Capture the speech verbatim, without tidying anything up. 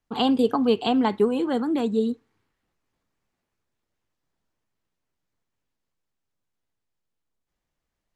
Em thì công việc em là chủ yếu về vấn đề gì?